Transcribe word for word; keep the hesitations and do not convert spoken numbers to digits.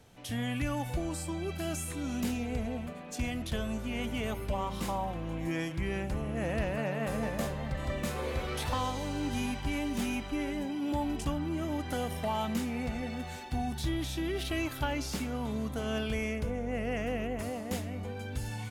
只留互诉的思念，见证夜夜花好月圆。唱一遍一遍梦中有的画面，不知是谁害羞的脸。